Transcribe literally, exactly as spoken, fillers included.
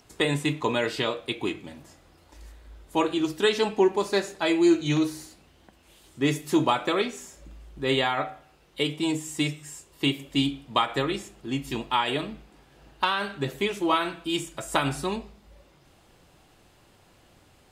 expensive commercial equipment. For illustration purposes, I will use these two batteries. They are eighteen six fifty batteries, lithium ion, and the first one is a Samsung